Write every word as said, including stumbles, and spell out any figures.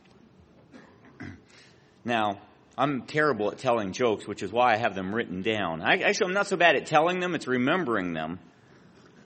Now, I'm terrible at telling jokes, which is why I have them written down. I, actually, I'm not so bad at telling them, it's remembering them.